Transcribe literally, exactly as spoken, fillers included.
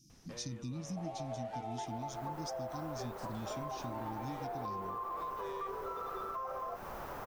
Centenars de mitjans internacionals van destacar les informacions sobre la via catalana.